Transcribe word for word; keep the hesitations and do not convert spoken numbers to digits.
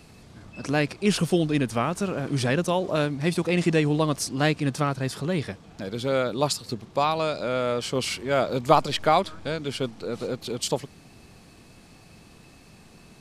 Het lijk is gevonden in het water. Uh, u zei dat al. Uh, heeft u ook enig idee hoe lang het lijk in het water heeft gelegen? Nee, dat is uh, lastig te bepalen. Uh, zoals, ja, het water is koud, hè, dus het, het, het, het stoffelijk